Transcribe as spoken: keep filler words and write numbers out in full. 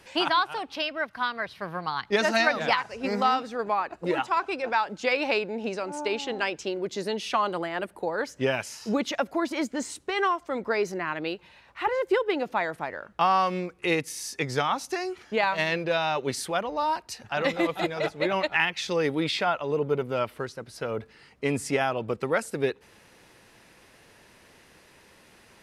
He's also Chamber of Commerce for Vermont. Yes, That's I am. Right, exactly. Yeah. He mm-hmm. loves Vermont. Yeah. We're talking about Jay Hayden. He's on Station nineteen, which is in Shondaland, of course. Yes. Which, of course, is the spin-off from Grey's Anatomy. How does it feel being a firefighter? Um, it's exhausting. Yeah. And uh, we sweat a lot. I don't know if you know this. We don't actually, we shot a little bit of the first episode in Seattle, but the rest of it,